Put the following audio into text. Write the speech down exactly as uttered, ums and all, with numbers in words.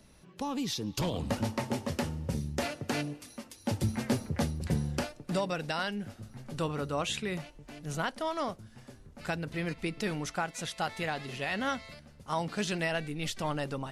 Povišen ton. Dobar dan, dobrodošli. Znate ono, kad na primjer pitaju muškarca šta ti radi žena, a on kaže ne radi ništa, ona je domaćica.